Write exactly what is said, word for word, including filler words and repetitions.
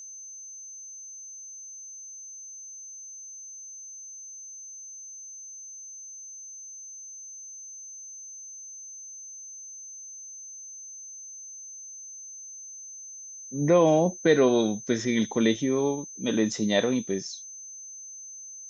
No, pero pues en el colegio me lo enseñaron y pues